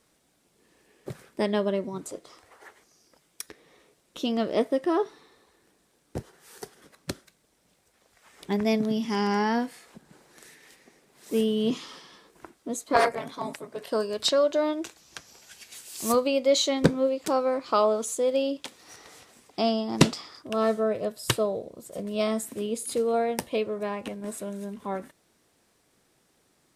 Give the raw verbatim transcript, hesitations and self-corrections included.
that nobody wanted. King of Ithaca. And then we have the Miss Peregrine Home for Peculiar Children movie edition movie cover, Hollow City, and Library of Souls. And yes, these two are in paperback and this one's in hard.